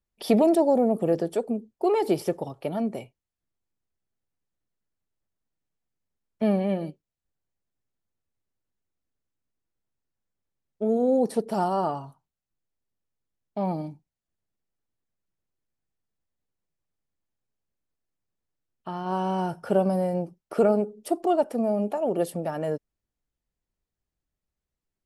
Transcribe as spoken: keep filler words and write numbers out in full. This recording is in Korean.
기본적으로는 그래도 조금 꾸며져 있을 것 같긴 한데. 응, 응. 오, 좋다. 어. 아, 그러면은 그런 촛불 같은 경우는 따로 우리가 준비 안 해도.